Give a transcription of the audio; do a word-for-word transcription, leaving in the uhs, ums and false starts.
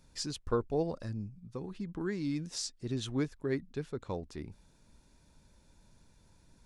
This is purple, and though he breathes, it is with great difficulty.